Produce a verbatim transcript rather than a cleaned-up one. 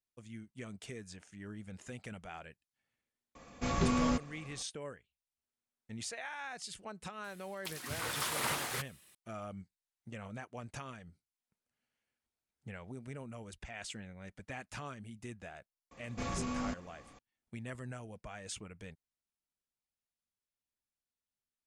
of you young kids, if you're even thinking about it, to go and read his story. And you say, ah, it's just one time. Don't worry about it. Well, it's just one time for him. Um, you know, and that one time, you know, we we don't know his past or anything like that, but that time he did that, ended his entire life. We never know what Bias would have been.